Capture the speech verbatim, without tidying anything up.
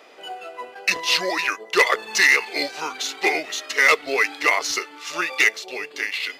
Enjoy your goddamn overexposed tabloid gossip, freak exploitation,